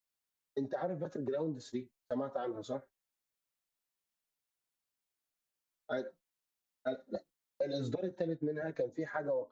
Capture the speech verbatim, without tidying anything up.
انت عارف باتل جراوند ثلاثة؟ سمعت عنها صح؟ أ- أ- لا. الاصدار الثالث منها كان في حاجه